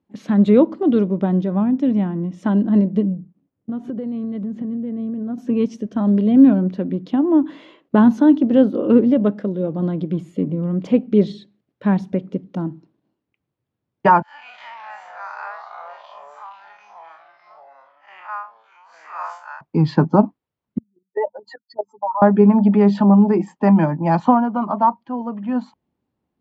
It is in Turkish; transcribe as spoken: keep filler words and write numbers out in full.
Sence yok mudur bu? Bence vardır yani. Sen hani de- nasıl deneyimledin? Senin deneyimin nasıl geçti tam bilemiyorum tabii ki ama ben sanki biraz öyle bakılıyor bana gibi hissediyorum. Tek bir perspektiften. Ya yaşadım ve açıkçası Bahar benim gibi yaşamanı da istemiyorum. Yani sonradan adapte olabiliyorsun